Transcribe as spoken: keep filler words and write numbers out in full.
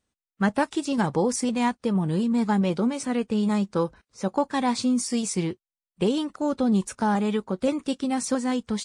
また生地が防水であっても縫い目が目止めされていないと、そこから浸水する。レインコートに使われる古典的な素材とし